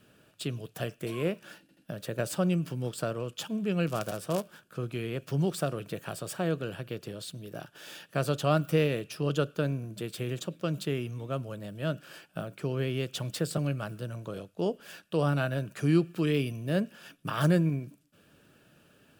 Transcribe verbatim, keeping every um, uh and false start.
못할 때에 제가 선임 부목사로 청빙을 받아서 그 교회의 부목사로 이제 가서 사역을 하게 되었습니다. 그래서 저한테 주어졌던 이제 제일 첫 번째 임무가 뭐냐면 어, 교회의 정체성을 만드는 거였고, 또 하나는 교육부에 있는 많은